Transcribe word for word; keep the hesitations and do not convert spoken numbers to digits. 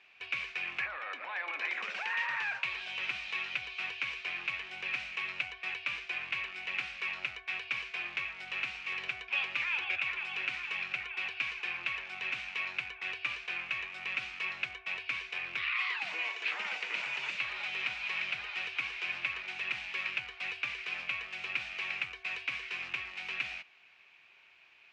Terror, violent hatred.